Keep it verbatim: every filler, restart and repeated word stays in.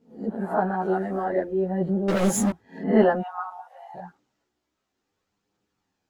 di profanare la memoria viva e dolorosa della mia mamma vera.